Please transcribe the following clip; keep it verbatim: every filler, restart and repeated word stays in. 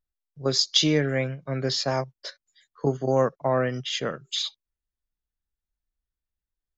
was cheering on the South, who wore orange shirts.